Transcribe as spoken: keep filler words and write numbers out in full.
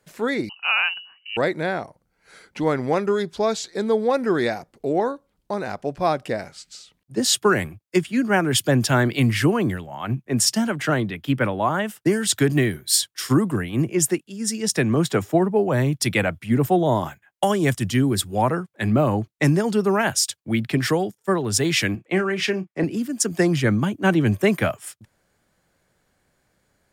free right now. Join Wondery Plus in the Wondery app or on Apple Podcasts. This spring, if you'd rather spend time enjoying your lawn instead of trying to keep it alive, there's good news. TruGreen is the easiest and most affordable way to get a beautiful lawn. All you have to do is water and mow, and they'll do the rest. Weed control, fertilization, aeration, and even some things you might not even think of.